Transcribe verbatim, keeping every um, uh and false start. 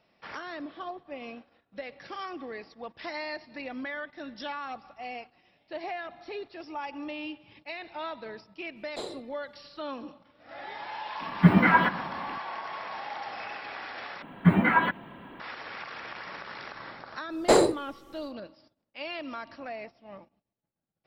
I am hoping that Congress will pass the American Jobs Act to help teachers like me and others get back to work soon. I miss my students and my classroom.